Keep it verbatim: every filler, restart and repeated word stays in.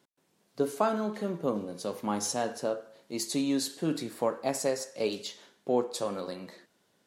The final component of my setup is to use PuTTY for S S H port tunneling.